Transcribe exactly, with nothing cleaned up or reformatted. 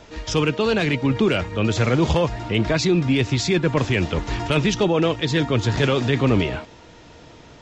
sobre todo en agricultura, donde se redujo en casi un diecisiete por ciento. Francisco Bono es el consejero de Economía.